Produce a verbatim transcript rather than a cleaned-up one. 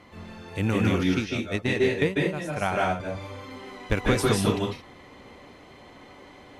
e non, e non riusciva a vedere bene la strada. Per questo motivo